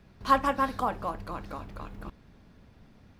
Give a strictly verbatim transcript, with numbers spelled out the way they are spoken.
พัดพัดพัดกอดกอดกอดกอดกอดกอด